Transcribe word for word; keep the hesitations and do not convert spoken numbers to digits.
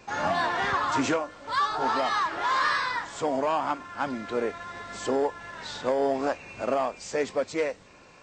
چی شد؟ سغرا هم همینطوره. سغرا سهش با چیه؟